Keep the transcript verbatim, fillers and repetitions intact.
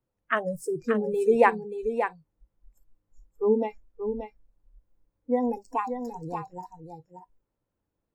อ่านหนังสือพิมพ์วันนี้หรือยังวันนี้หรือยังรู้ไหมรู้ไหมเรื่องนั้นกลายเรื่องข่าวใหญ่ไปละข่าวใหญ่ไปละ